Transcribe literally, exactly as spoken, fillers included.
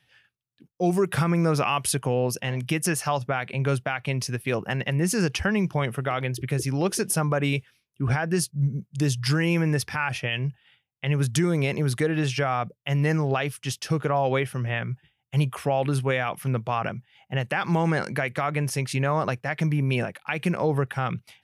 overcoming those obstacles and gets his health back and goes back into the field. And, and this is a turning point for Goggins because he looks at somebody who had this, this dream and this passion, and he was doing it and he was good at his job. And then life just took it all away from him and he crawled his way out from the bottom. And at that moment, like Goggins thinks, you know what, like that can be me. Like I can overcome.